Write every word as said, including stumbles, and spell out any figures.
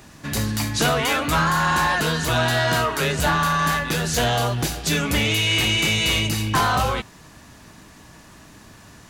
So you might as well resign yourself to me. Oh.